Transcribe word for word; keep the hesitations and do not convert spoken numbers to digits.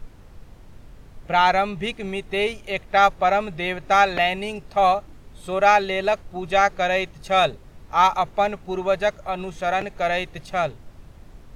प्रारम्भिक मीतेइ एकटा परम देवता लैनिंग थौ सोरालेलक पूजा करैत छल आ अपन पूर्वजक अनुसरण करैत छल।